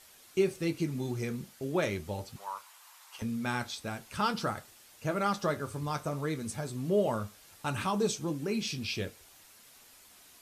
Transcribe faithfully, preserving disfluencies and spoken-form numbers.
if they can woo him away. Baltimore can match that contract. Kevin Ostreicher from Locked On Ravens has more on how this relationship